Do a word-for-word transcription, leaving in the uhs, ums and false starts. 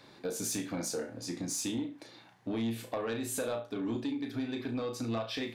That's the sequencer. As you can see, we've already set up the routing between Liquid Notes and Logic.